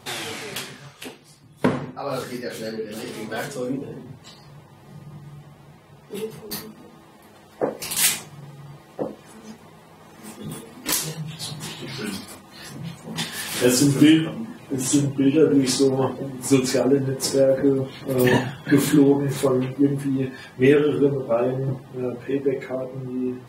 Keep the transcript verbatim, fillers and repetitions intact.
Aber das geht ja schnell mit den richtigen Werkzeugen. Es sind, Bild, es sind Bilder durch so soziale Netzwerke äh, geflogen von irgendwie mehreren Reihen äh, Payback-Karten, die